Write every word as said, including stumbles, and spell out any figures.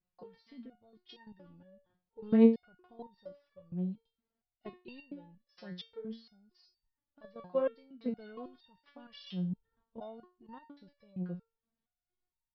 considerable gentlemen who made proposals for me, and even such persons as, according to the rules of fashion, ought not to think of